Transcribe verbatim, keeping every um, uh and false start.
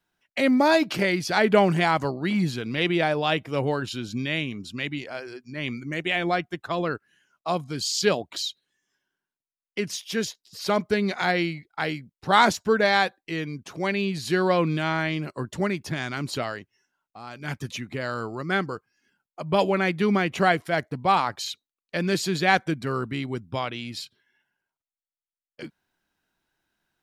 In my case, I don't have a reason. Maybe I like the horses' names. Maybe uh, name. Maybe I like the color of the silks. It's just something I I prospered at in twenty oh nine or twenty ten. I'm sorry. Uh, not that you care or remember. But when I do my trifecta box, and this is at the Derby with buddies,